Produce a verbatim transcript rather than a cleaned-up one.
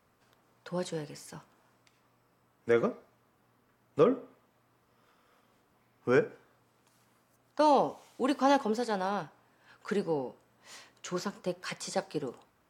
도와줘야겠어. 내가? 널? 왜? 너 우리 관할 검사잖아. 그리고 조상택 같이 잡기로